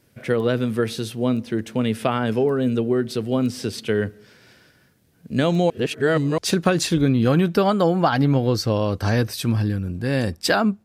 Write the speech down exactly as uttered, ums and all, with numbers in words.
chapter eleven, verses one through twenty-five, or in the words of one sister, no more. 칠팔칠군이 연휴 동안 너무 많이 먹어서 다이어트 좀 하려는데 짬